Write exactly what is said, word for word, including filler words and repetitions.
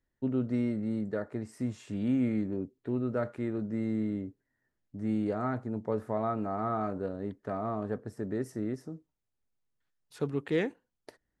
tudo de, de daquele sigilo, tudo daquilo de, de ah, que não pode falar nada e tal. Já percebesse isso? Sobre o quê?